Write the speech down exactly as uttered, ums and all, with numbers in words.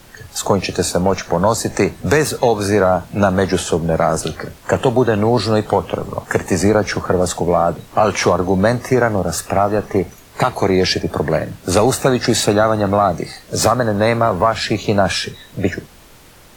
s kojim ćete se moći ponositi bez obzira na međusobne razlike. Kad to bude nužno i potrebno, kritizirat ću hrvatsku vladu, ali ću argumentirano raspravljati kako riješiti probleme. Zaustavit ću iseljavanje mladih. Za mene nema vaših i naših. Biću